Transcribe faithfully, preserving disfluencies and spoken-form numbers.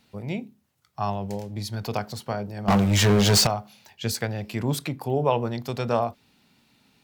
vojny, alebo by sme to takto spájať nemali, že, že sa že sa nejaký ruský klub alebo niekto teda